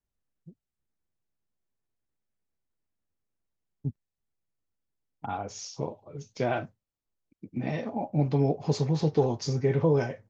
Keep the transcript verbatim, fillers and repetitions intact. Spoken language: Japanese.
あ、そう。じゃあ、ね、ほんともう細々と続ける方が